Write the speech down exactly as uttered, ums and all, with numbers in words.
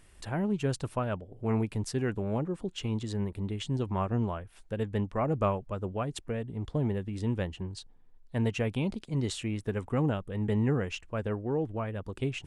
entirely justifiable when we consider the wonderful changes in the conditions of modern life that have been brought about by the widespread employment of these inventions, and the gigantic industries that have grown up and been nourished by their worldwide application.